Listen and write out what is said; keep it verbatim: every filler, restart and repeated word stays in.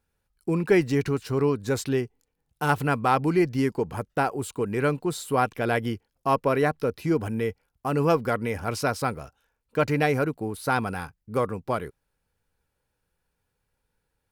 उनकै जेठो छोरो जसले आफ्ना बाबुले दिएको भत्ता उसको निरङ्कुश स्वादका लागि अपर्याप्त थियो भन्ने अनुभव गर्ने हर्षासँग कठिनाइहरूको सामना गर्नुपऱ्यो।